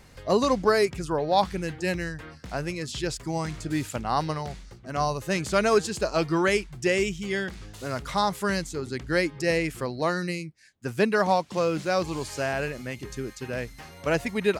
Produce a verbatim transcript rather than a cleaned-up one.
a little break because we're walking to dinner. I think it's just going to be phenomenal and all the things. So I know it's just a, a great day here in a conference. It was a great day for learning. The vendor hall closed. That was a little sad. I didn't make it to it today, but I think we did